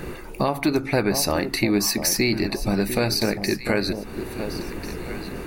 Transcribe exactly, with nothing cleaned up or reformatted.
After the plebiscite he was succeeded by the first elected president.